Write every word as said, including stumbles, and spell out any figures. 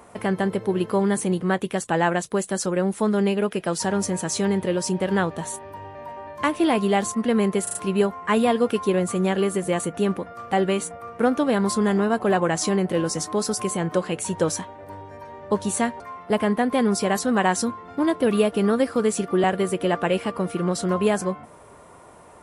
La cantante publicó unas enigmáticas palabras puestas sobre un fondo negro que causaron sensación entre los internautas. Ángela Aguilar simplemente escribió: hay algo que quiero enseñarles desde hace tiempo, tal vez, pronto veamos una nueva colaboración entre los esposos que se antoja exitosa. O quizá, la cantante anunciará su embarazo, una teoría que no dejó de circular desde que la pareja confirmó su noviazgo.